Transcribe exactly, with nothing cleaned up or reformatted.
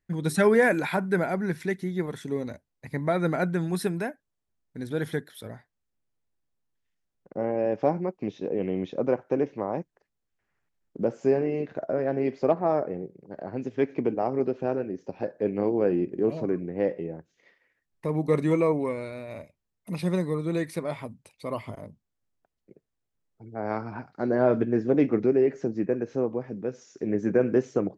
متساويه لحد ما قبل فليك يجي برشلونه، لكن بعد ما قدم الموسم ده بالنسبه لي فليك بصراحه. آه، فاهمك، مش يعني مش قادر اختلف معاك. بس يعني خ- يعني بصراحة يعني هانز فليك باللي عمله ده فعلا يستحق ان هو ي- يوصل اه. النهائي يعني. طب وجوارديولا و انا شايف ان جوارديولا يكسب اي حد بصراحه يعني. انا أنا بالنسبة لي جوارديولا يكسب زيدان لسبب واحد بس، ان زيدان لسه